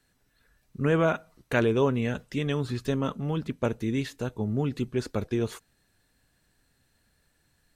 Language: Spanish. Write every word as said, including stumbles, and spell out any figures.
Nueva Caledonia tiene un sistema multipartidista con múltiples partidos.